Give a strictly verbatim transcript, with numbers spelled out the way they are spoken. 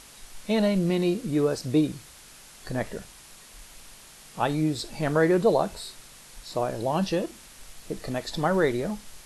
and a mini U S B connector. I use Ham Radio Deluxe, so I launch it, it connects to my radio,